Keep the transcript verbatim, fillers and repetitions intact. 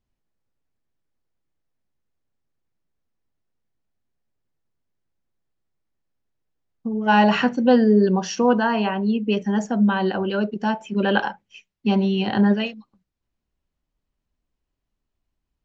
هو على حسب المشروع ده يعني بيتناسب مع الأولويات بتاعتي ولا لأ. يعني أنا زي ما